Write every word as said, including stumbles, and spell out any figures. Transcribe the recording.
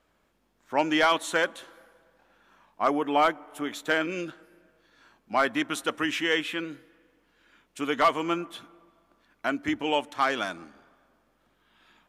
From the outset, I would like to extend my deepest appreciation to the government and people of Thailand